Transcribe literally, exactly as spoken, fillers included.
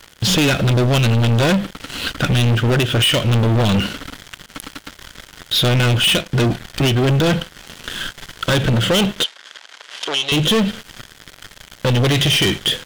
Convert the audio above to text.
see that number one in the window. That means we're ready for shot number one. So now shut the Ruby window, open the front, all you need to, and you're ready to shoot.